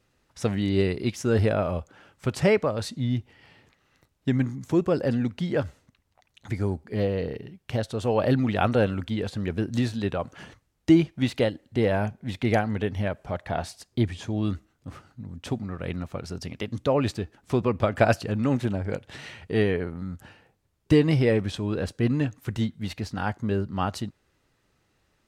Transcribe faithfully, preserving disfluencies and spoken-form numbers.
Så vi øh, ikke sidder her og fortaber os i jamen, fodboldanalogier. Vi kan jo øh, kaste os over alle mulige andre analogier, som jeg ved lige så lidt om. Det vi skal, det er, vi skal i gang med den her podcast-episode. Nu er to minutter inden, når folk sidder og tænker, det er den dårligste fodboldpodcast, jeg nogensinde har hørt. Øh, denne her episode er spændende, fordi vi skal snakke med Martin